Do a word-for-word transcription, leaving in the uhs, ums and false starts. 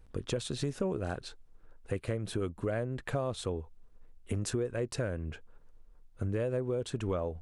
But just as he thought that, they came to a grand castle. Into it they turned, and there they were to dwell.